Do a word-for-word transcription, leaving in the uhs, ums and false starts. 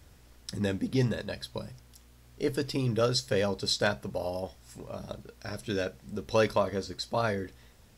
and then begin that next play. If a team does fail to snap the ball uh, after that the play clock has expired,